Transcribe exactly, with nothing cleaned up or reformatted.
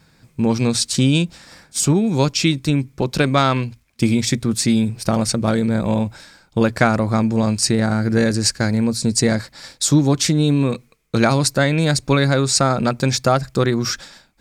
možností sú voči tým potrebám tých inštitúcií, stále sa bavíme o lekároch, ambulanciách, dé es eskách, nemocniciach, sú voči ním ľahostajní a spoliehajú sa na ten štát, ktorý už